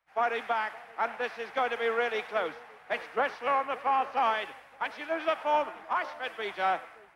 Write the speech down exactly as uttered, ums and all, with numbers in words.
Fighting back, and this is going to be really close. It's Dressler on the far side, and she loses the form. Ashman beat her.